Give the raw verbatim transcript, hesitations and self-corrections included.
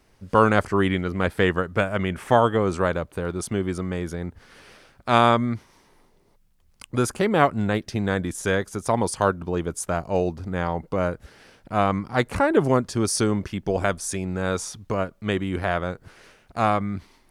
Burn After Reading is my favorite, but I mean, Fargo is right up there. This movie's amazing. Um, this came out in nineteen ninety-six. It's almost hard to believe it's that old now, but um, I kind of want to assume people have seen this, but maybe you haven't. Um,